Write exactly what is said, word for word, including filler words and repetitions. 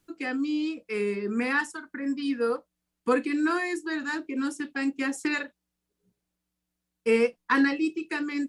que a mí eh, me ha sorprendido, porque no es verdad que no sepan qué hacer. Eh, analíticamente